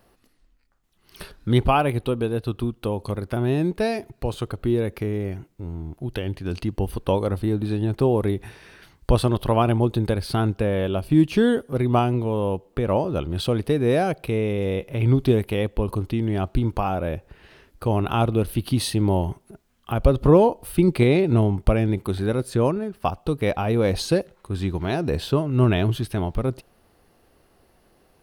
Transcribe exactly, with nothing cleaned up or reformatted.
Mi pare che tu abbia detto tutto correttamente. Posso capire che um, utenti del tipo fotografi o disegnatori possano trovare molto interessante la Future. Rimango però dalla mia solita idea che è inutile che Apple continui a pimpare con hardware fichissimo iPad Pro finché non prende in considerazione il fatto che iOS, così com'è adesso, non è un sistema operativo